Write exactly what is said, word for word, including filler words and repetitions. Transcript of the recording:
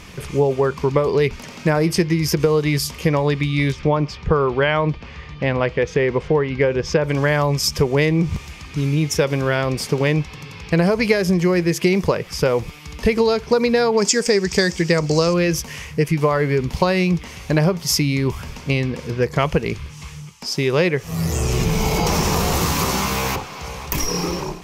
will work remotely. Now, each of these abilities can only be used once per round, and like I say before, you go to seven rounds to win. You need seven rounds to win. And I hope you guys enjoy this gameplay. So take a look. Let me know what your favorite character down below is if you've already been playing, and I hope to see you in the company. See you later.